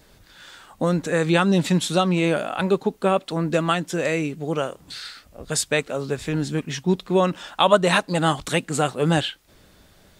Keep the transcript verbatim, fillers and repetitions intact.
Und äh, wir haben den Film zusammen hier angeguckt gehabt und der meinte, ey, Bruder, Respekt, also der Film ist wirklich gut geworden. Aber der hat mir dann auch direkt gesagt, Ömer,